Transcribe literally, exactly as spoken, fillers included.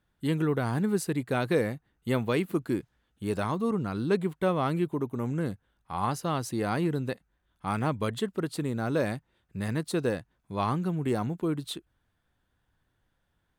எங்களோட அனிவர்சரிக்காக என் வைஃப்க்கு ஏதாவது ஒரு நல்ல கிஃப்ட்டா வாங்கி கொடுக்கணும்னு ஆசை ஆசையா இருந்தேன், ஆனா பட்ஜெட் பிரச்சனைனால நனைச்சத வாங்க முடியாம போயிடுச்சு.